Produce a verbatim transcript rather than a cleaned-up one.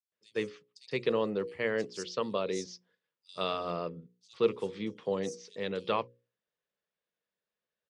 they've taken on their parents or somebody's uh, political viewpoints and adopt